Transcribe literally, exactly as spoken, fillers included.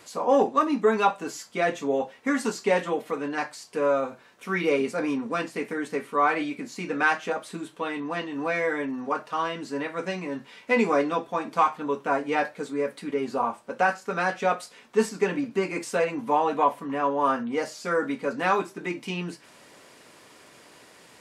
So, oh, let me bring up the schedule. Here's the schedule for the next uh, three days. I mean, Wednesday, Thursday, Friday. You can see the matchups, who's playing when and where and what times and everything. And anyway, no point in talking about that yet because we have two days off. But that's the matchups. This is going to be big, exciting volleyball from now on. Yes, sir, because now it's the big teams.